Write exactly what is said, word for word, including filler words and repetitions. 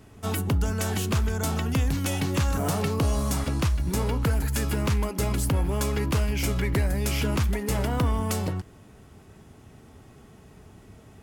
Удаляешь номера, но не меня. Алло, ну как ты там, мадам? Снова улетаешь, убегаешь от меня.